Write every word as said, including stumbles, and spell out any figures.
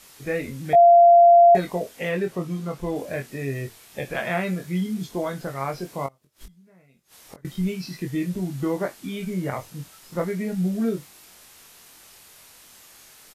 i dag, men går alle forvidner på, at, øh, at der er en rimelig stor interesse fra Kina af, og det kinesiske vindue lukker ikke i aften, så der vil vi have mulighed